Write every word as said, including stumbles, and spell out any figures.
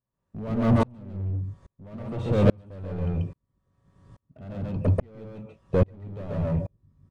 one of one of the servants fell ill, and it appeared that he would die.